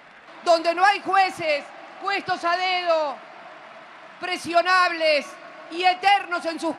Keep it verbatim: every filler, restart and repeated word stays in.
donde no hay jueces puestos a dedo, presionables y eternos en sus